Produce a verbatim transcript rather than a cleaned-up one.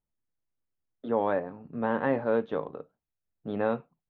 有诶，蛮爱喝酒的。你呢？